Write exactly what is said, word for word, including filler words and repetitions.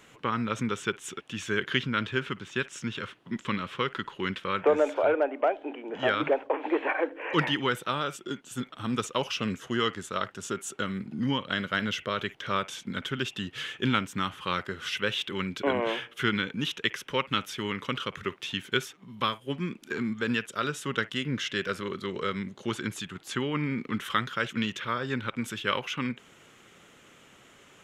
bahnen lassen, dass jetzt diese Griechenland-Hilfe bis jetzt nicht von Erfolg gekrönt war. Sondern das, vor allem an die Banken ging, das ja. haben die ganz offen gesagt. Und die U S A sind, haben das auch schon früher gesagt, dass jetzt ähm, nur ein reines Spardiktat natürlich die Inlandsnachfrage schwächt und ähm, mhm. für eine Nicht-Exportnation kontraproduktiv ist. Warum, ähm, wenn jetzt alles so dagegen steht, also so ähm, große Institutionen und Frankreich und Italien hatten sich ja auch schon